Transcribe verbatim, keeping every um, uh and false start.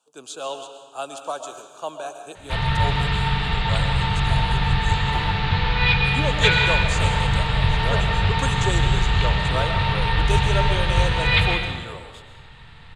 themselves on these projects have come back and hit me up and told me, you don't get it, don't say that. We're pretty, we're pretty jaded as adults, right? But they get up there and they act like fourteen year olds.